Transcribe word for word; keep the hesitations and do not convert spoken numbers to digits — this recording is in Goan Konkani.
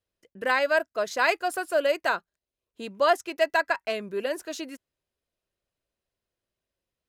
ड्रायवर कशाय कसो चलयता. ही बस कितें ताका यॅम्ब्युलंस कशी दिसता.